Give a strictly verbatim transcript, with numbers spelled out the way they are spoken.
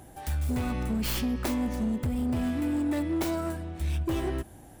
我不是故意对你冷漠，也